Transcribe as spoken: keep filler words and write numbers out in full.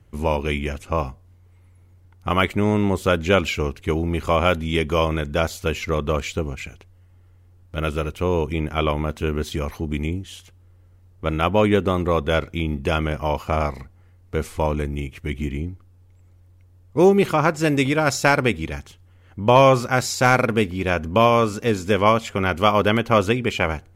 واقعیت‌ها. همکنون مسجل شد که او می‌خواهد یگان دستش را داشته باشد. به نظر تو این علامت بسیار خوبی نیست؟ و نباید آن را در این دم آخر به فال نیک بگیریم؟ او می‌خواهد زندگی را از سر بگیرد، باز از سر بگیرد، باز ازدواج کند و آدم تازه‌ای بشود.